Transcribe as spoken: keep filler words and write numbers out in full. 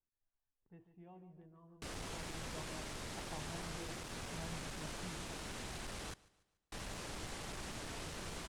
بسیاری به نام من آهنگ من